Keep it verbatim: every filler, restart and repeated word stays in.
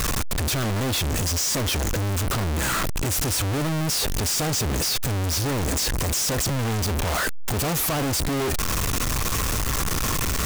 Determination is essential in overcoming them. It's this willingness, decisiveness, and resilience that sets Marines apart. Without fighting spirit,